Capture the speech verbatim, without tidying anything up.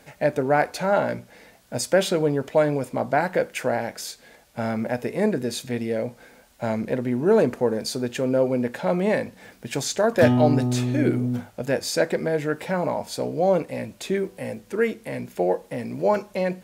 at the right time, especially when you're playing with my backup tracks um, at the end of this video. Um, it'll be really important so that you'll know when to come in. But you'll start that on the two of that second measure count off. So one and two and three and four and one and